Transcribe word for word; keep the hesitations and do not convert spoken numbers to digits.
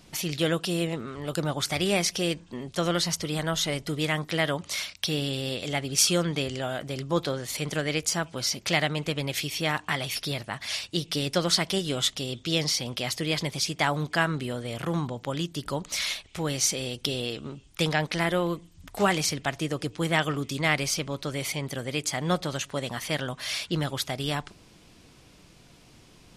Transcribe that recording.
Es decir, yo lo que lo que me gustaría es que todos los asturianos eh, tuvieran claro que la división del, del voto de centro-derecha pues claramente beneficia a la izquierda y que todos aquellos que piensen que Asturias necesita un cambio de rumbo político, pues eh, que tengan claro cuál es el partido que puede aglutinar ese voto de centro-derecha. No todos pueden hacerlo y me gustaría